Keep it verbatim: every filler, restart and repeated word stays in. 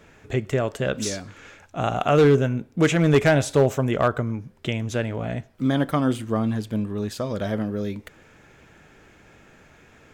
pigtail tips. Yeah. Uh, other than, which I mean, they kind of stole from the Arkham games anyway. Amanda Connor's run has been really solid. I haven't really